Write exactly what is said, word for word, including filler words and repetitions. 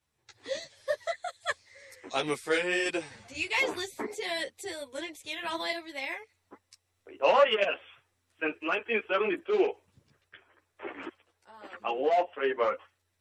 I'm afraid. Do you guys listen to, to Lynyrd Skynyrd all the way over there? Oh, yes. Since nineteen seventy-two. Um, I love Freebird.